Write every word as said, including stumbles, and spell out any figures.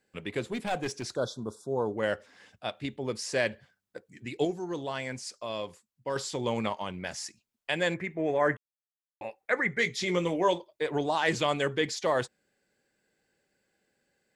Because we've had this discussion before where uh, people have said the over-reliance of Barcelona on Messi. And then people will argue, well, every big team in the world, it relies on their big stars.